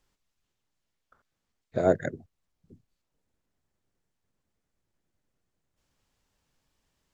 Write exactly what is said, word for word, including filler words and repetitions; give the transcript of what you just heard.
क्या कर